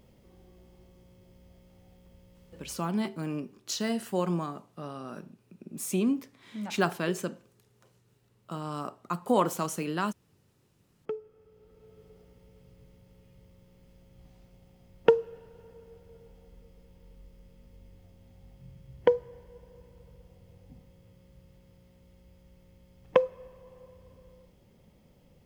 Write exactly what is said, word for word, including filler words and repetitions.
Persoane în ce formă uh, simt da. Și la fel să uh, acord sau să-i las.